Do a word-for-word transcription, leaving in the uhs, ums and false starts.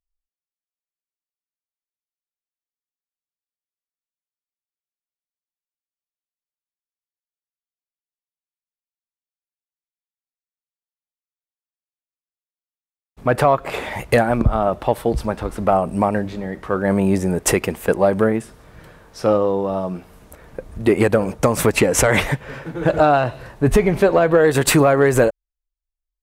My talk, yeah, I'm uh, Paul Fultz. My talk's about modern generic programming using the tick and fit libraries. So, um, yeah, don't don't switch yet. Sorry. uh, the tick and fit libraries are two libraries that